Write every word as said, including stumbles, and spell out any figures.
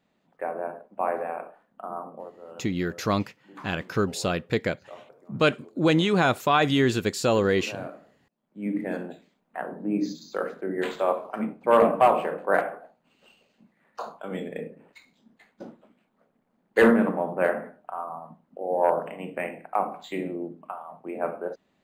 gotta buy that. Um, or the, to your trunk at a curbside pickup. But when you have five years of acceleration, you can at least search through your stuff. I mean, throw it on file share, grab it. I mean, it, bare minimum there, um, or anything up to, uh, we have this